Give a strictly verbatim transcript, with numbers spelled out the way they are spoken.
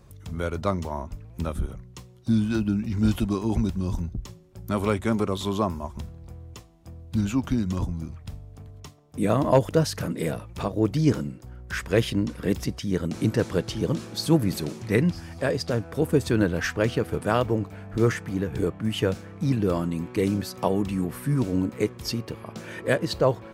Wir werden dankbar dafür. Ich möchte aber auch mitmachen. Na, vielleicht können wir das zusammen machen. Ist okay, machen wir. Ja, auch das kann er. Parodieren. Sprechen, rezitieren, interpretieren, sowieso. Denn er ist ein professioneller Sprecher für Werbung, Hörspiele, Hörbücher, E-Learning, Games, Audio, Führungen et cetera. Er ist auch